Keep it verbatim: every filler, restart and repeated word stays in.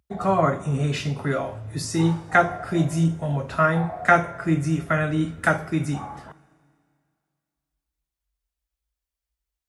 card in Haitian Creole. You see quatre crédits one more time, quatre crédits, finally quatre crédits.